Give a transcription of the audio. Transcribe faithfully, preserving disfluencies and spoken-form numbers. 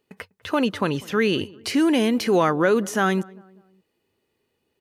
twenty twenty-three. Tune in to our road signs